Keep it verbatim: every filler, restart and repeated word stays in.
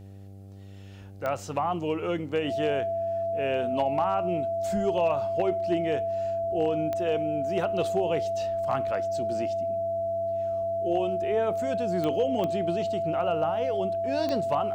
Das waren wohl irgendwelche äh, Nomadenführer, Häuptlinge, und ähm, sie hatten das Vorrecht, Frankreich zu besichtigen. Und er führte sie so rum und sie besichtigten allerlei, und irgendwann